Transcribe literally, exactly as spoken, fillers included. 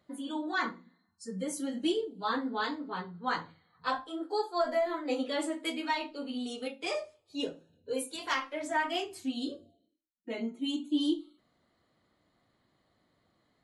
zero one. So this will be one one one one. अब इनको further हम नहीं कर सकते डिवाइड, तो we leave it till here. तो इसके फैक्टर्स आ गए थ्री, then three three,